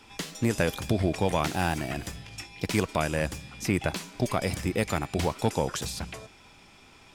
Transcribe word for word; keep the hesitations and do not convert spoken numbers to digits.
Niiltä, jotka puhuu kovaan ääneen ja kilpailee siitä, kuka ehtii ekana puhua kokouksessa.